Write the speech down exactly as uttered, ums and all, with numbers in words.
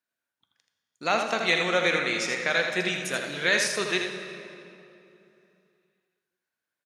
L'alta pianura veronese caratterizza il resto del